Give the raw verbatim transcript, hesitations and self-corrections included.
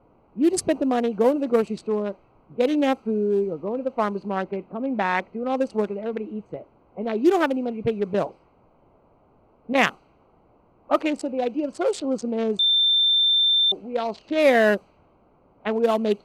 You just spent the money going to the grocery store, getting that food, or going to the farmer's market, coming back, doing all this work, and everybody eats it. And now you don't have any money to pay your bills. Now, okay, so the idea of socialism is we all share and we all make